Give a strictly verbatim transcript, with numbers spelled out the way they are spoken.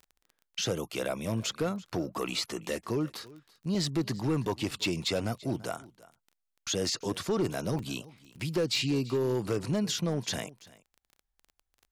Szerokie ramionczka, półkolisty dekolt, niezbyt głębokie wcięcia na uda. Przez otwory na nogi widać jego wewnętrzną część.